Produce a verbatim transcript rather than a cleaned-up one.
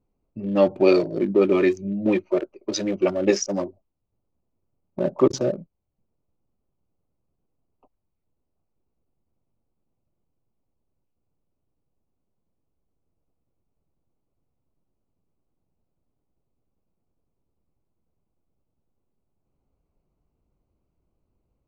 No puedo, el dolor es muy fuerte, o se me inflama el estómago. Una cosa,